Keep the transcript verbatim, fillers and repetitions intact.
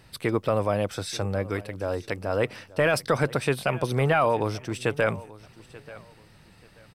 wszystkiego planowania przestrzennego i tak dalej, i tak dalej. Teraz trochę to się tam pozmieniało, bo rzeczywiście te